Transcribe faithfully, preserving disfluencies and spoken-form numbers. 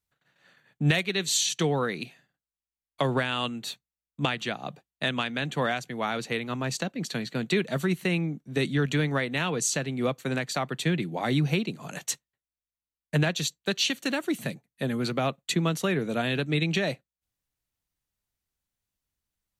negative story around my job. And my mentor asked me why I was hating on my stepping stone. He's going, dude, everything that you're doing right now is setting you up for the next opportunity. Why are you hating on it? And that just, that shifted everything. And it was about two months later that I ended up meeting Jay.